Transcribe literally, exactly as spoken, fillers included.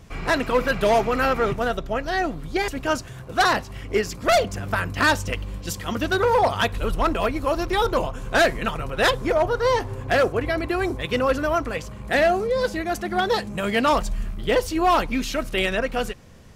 And go to the door one other, one other point. Oh, yes, because that is great, fantastic. Just come through the door. I close one door, you go through the other door. Oh, you're not over there, you're over there. Oh, what are you gonna be doing? Making noise in the one place. Oh, yes, you're gonna stick around there. No, you're not. Yes, you are. You should stay in there because it